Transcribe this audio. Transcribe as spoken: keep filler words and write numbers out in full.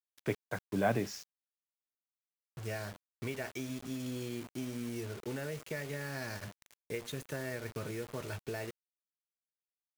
espectaculares. Ya, mira, y, y, y una vez que haya hecho este recorrido por las playas,